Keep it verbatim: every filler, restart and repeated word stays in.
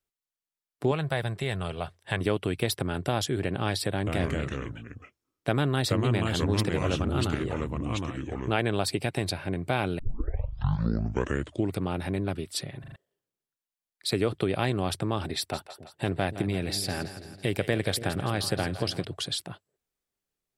Puolen päivän tienoilla hän joutui kestämään taas yhden Aes Sedain käynnin. Tämän naisen Tämän nimen naisen hän muisteli olevan Anaija. Nainen laski kätensä hänen päälle kulkemaan hänen lävitseen. Se johtui ainoasta mahdista, hän päätti mielessään, eikä pelkästään Aes Sedain kosketuksesta.